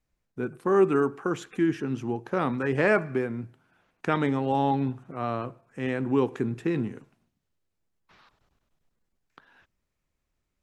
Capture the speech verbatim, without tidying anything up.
that further persecutions will come. They have been coming along uh, and will continue.